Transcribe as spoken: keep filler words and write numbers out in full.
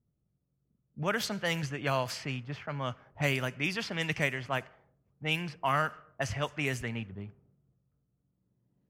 What are some things that y'all see just from a, hey, like these are some indicators like things aren't as healthy as they need to be?